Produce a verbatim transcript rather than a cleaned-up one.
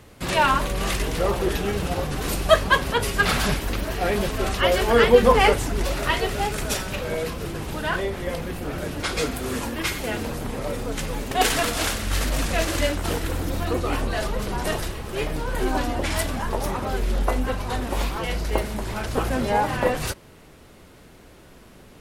Ja. Eine feste. Eine, eine, eine feste. Eine feste. Oder? Nee, ja, ein bisschen. Ein bisschen. Was können Sie denn so fließen lassen? Aber wenn Sie sehr schön. Ja.